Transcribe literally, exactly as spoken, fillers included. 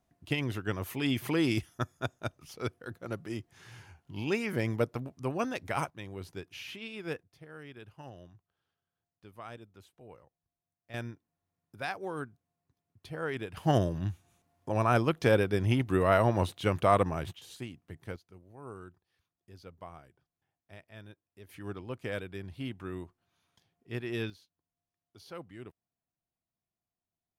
kings are going to flee, flee. So they're going to be leaving. But the, the one that got me was that she that tarried at home divided the spoil. And that word tarried at home, when I looked at it in Hebrew, I almost jumped out of my seat because the word is abide. And if you were to look at it in Hebrew, it is so beautiful.